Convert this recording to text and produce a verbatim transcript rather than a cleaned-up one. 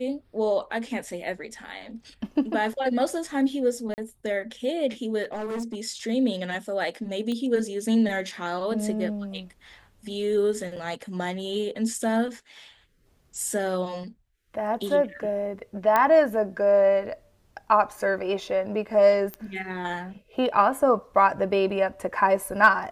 Well, I can't say every time, but I feel like most of the time he was with their kid, he would always be streaming, and I feel like maybe he was using their child to get Mm, like views and like money and stuff. So, that's yeah, a good, that is a good observation because yeah, he also brought the baby up to Kai Cenat.